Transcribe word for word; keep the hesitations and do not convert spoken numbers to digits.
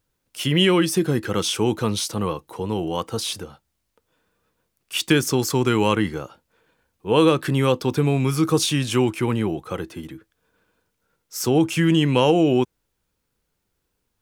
君を異世界から召喚したのはこの私だ。来て早々で悪いが、我が国はとても難しい状況に置かれている。早急に魔王を